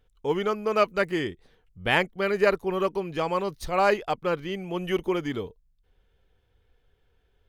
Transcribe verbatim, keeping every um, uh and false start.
অভিনন্দন আপনাকে! Bank manager কোনওরকম জামানত ছাড়াই আপনার ঋণ মঞ্জুর করে দিল।